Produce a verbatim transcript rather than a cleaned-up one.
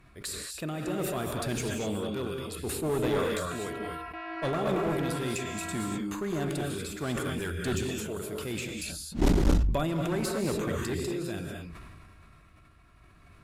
can identify potential vulnerabilities before they are exploited, allowing organizations to preemptively strengthen their digital fortifications. By embracing a predictive and